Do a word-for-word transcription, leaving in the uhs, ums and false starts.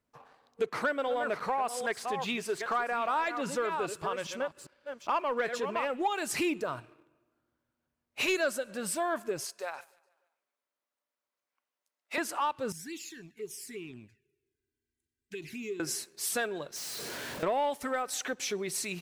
The criminal on the cross next to Jesus cried out, I deserve this punishment. I'm a wretched man. What has he done? He doesn't deserve this death. His opposition is seeing that he is sinless. And all throughout Scripture we see